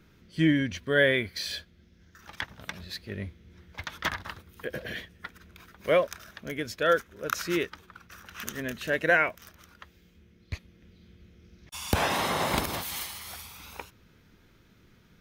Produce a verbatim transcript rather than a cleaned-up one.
huge brakes. I'm just kidding. Well, when it gets dark, let's see it. We're gonna check it out.